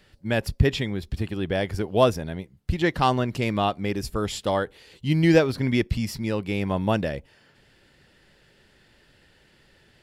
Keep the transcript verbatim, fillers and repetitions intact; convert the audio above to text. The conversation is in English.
Mets pitching was particularly bad because it wasn't. I mean, P J Conlon came up, made his first start. You knew that was going to be a piecemeal game on Monday.